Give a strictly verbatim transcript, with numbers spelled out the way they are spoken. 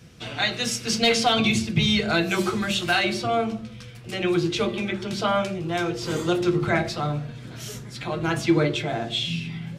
Alright, this, this next song used to be a no commercial value song, and then it was a choking victim song, and now it's a leftover crack song. It's called Nazi White Trash.